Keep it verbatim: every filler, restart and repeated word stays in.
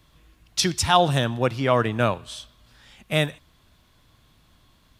to tell him what he already knows. And